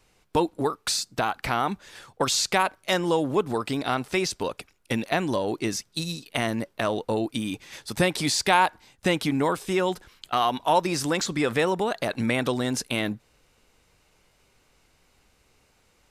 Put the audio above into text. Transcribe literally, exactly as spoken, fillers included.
boatworks dot com or Scott Enloe Woodworking on Facebook. And Enloe is E N L O E. So thank you, Scott. Thank you, Northfield. Um, all these links will be available at mandolins and